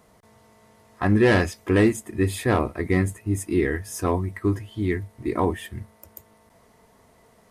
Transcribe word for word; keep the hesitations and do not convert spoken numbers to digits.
Andreas placed the shell against his ear so he could hear the ocean.